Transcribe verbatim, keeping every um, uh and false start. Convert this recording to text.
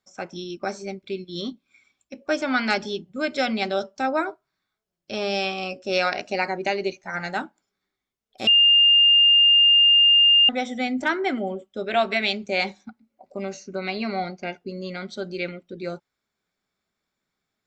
stati quasi sempre lì e poi siamo andati due giorni ad Ottawa, eh, che, che è la capitale del Canada. E mi è piaciuto entrambe molto, però ovviamente ho conosciuto meglio Montreal, quindi non so dire molto di Ottawa.